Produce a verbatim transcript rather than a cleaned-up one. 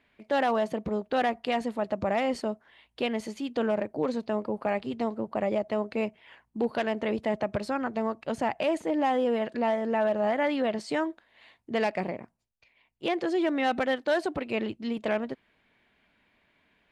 directora, voy a ser productora, ¿qué hace falta para eso? ¿Qué necesito? Los recursos, tengo que buscar aquí, tengo que buscar allá, tengo que buscar la entrevista de esta persona, tengo que, o sea, esa es la, diver- la, la verdadera diversión de la carrera. Y entonces yo me iba a perder todo eso porque li- literalmente